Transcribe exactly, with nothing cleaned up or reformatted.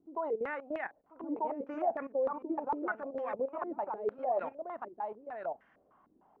ตัวอย่างเงี้ยไอ้เหี้ยทำตัวจริงทำตัวทำตัวรับทำตัวมึงก็ไม่ใส่ใจเหี้ยมึงก็ไม่ใส่ใจเหี้ยอะไรหรอก